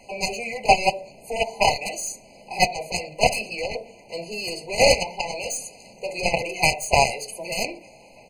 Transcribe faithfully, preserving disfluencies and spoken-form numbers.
and measure your diet for a harness. I have my friend Buddy here, and he is wearing a harness that we already had sized for him.